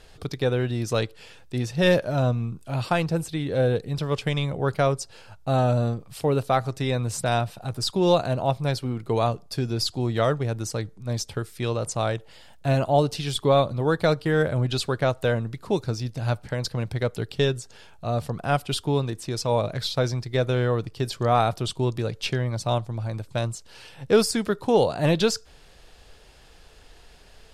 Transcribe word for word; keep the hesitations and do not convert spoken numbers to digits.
put together these like these hit um, uh, high intensity uh, interval training workouts uh, for the faculty and the staff at the school. And oftentimes we would go out to the schoolyard. We had this like nice turf field outside, and all the teachers go out in the workout gear, and we just work out there. And it'd be cool because you'd have parents come in and pick up their kids uh, from after school, and they'd see us all exercising together, or the kids who were out after school would be like cheering us on from behind the fence. It was super cool. And it just